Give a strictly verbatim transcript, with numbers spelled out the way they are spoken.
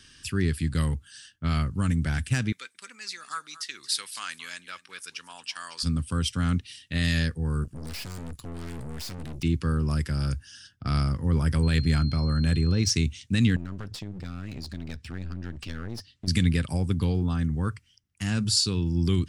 three if you go uh, running back heavy, but put him as your R B two. So fine, you end up with a Jamal Charles in the first round, uh, or LaShawn McCoy, or somebody deeper like a uh, or like a Le'Veon Bell or an Eddie Lacy. And then your number two guy is going to get three hundred carries. He's going to get all the goal line work. Absolutely.